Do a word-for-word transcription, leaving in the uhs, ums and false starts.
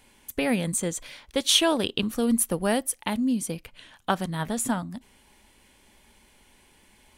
experiences that surely influence the words and music of another song.